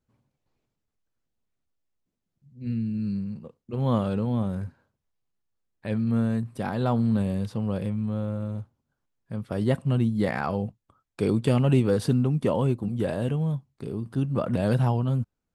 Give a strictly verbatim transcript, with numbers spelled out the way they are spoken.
Ừm, đúng rồi, đúng rồi. Em ờ, chải lông nè, xong rồi em ờ, em phải dắt nó đi dạo, kiểu cho nó đi vệ sinh đúng chỗ thì cũng dễ đúng không, kiểu cứ vợ để cái thau nó